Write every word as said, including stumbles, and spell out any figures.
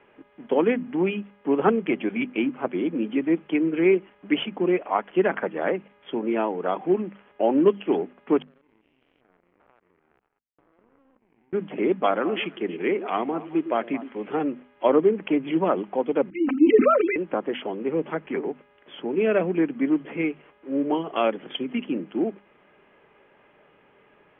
দলের দুই প্রধানকে যদি এইভাবে নিজেদের কেন্দ্রে বেশি করে আটকে রাখা যায়, সোনিয়া ও রাহুল অন্যত্র বিরুদ্ধে বারাণসী কেন্দ্রে আম আদমি পার্টির প্রধান অরবিন্দ কেজরিওয়াল কতটা তাতে সন্দেহ থাকলেও সোনিয়া রাহুলের বিরুদ্ধে উমা আর স্মৃতি কিন্তু